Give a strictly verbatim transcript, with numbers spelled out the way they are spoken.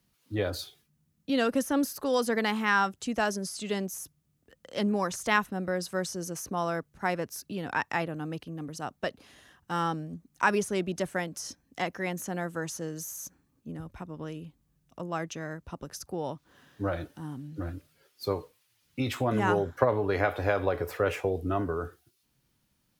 Yes. You know, because some schools are going to have two thousand students and more staff members versus a smaller private, you know, I, I don't know, making numbers up. But um, obviously it'd be different at Grand Center versus, you know, probably a larger public school. Right, um, right. So each one yeah. will probably have to have like a threshold number